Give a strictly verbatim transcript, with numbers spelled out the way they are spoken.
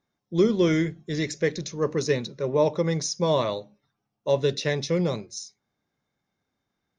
Lulu is expected to represent the welcoming smile of the Chanchunans.